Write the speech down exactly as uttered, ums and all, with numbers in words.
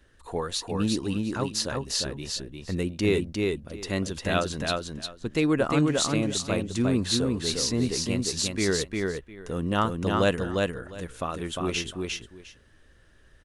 of course, immediately outside, outside the city, and they did, they did by tens of thousands, thousands. But they were to they understand, were to understand that by doing so, they sinned against, against the Spirit, spirit, though not, though the, not letter, the letter of their Father's, their father's wishes. wishes.